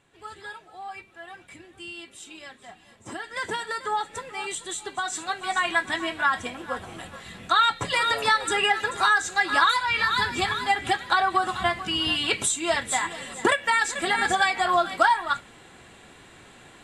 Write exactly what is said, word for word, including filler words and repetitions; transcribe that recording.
Gözlerim oyup börüm küm deyip şu yerde. Tözle tözle dostum ne iş düştü başına ben aylantam Emrate'nin gözümle. Kapledim yanca geldim karşına yar aylantam senin erkek kara gözümle deyip şu yerde. Bir beş kilometre aydar oldu gör bak.